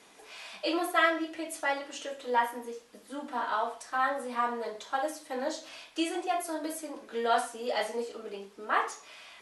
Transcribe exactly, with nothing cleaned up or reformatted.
Ich muss sagen, die P zwei Lippenstifte lassen sich super auftragen. Sie haben ein tolles Finish. Die sind jetzt so ein bisschen glossy, also nicht unbedingt matt.